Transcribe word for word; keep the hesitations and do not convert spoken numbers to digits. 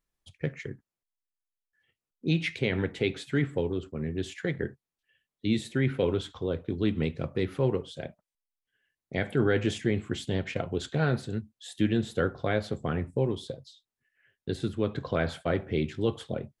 pictured. Each camera takes three photos when it is triggered. These three photos collectively make up a photo set. After registering for Snapshot Wisconsin, students start classifying photo sets. This is what the classified page looks like.